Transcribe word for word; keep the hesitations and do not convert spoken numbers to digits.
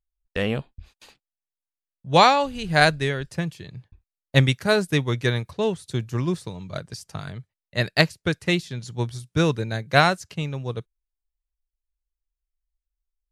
Daniel? While he had their attention, and because they were getting close to Jerusalem by this time, and expectations was building that God's kingdom would appear,